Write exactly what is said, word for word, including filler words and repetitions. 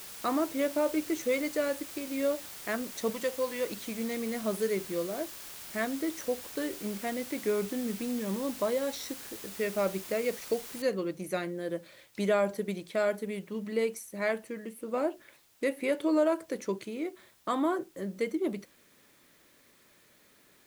Ama prefabrikte şöyle cazip geliyor. Hem çabucak oluyor, iki güne mi ne hazır ediyorlar. Hem de çok da internette gördün mü bilmiyorum ama bayağı şık prefabrikler yap. Çok güzel oluyor dizaynları. bir artı bir, iki artı bir, dubleks, her türlüsü var. Ve fiyat olarak da çok iyi. Ama dedim ya bir